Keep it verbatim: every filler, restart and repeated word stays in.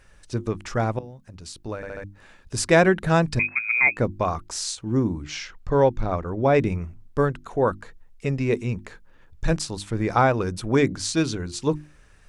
of travel and display. The scattered content: mica box, rouge, pearl powder, whiting, burnt cork, India ink, pencils for the eyelids, wigs, scissors. Look